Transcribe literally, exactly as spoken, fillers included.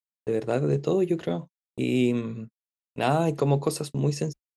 de verdad de todo, yo creo. Y, mm, nada, hay como cosas muy sencillas.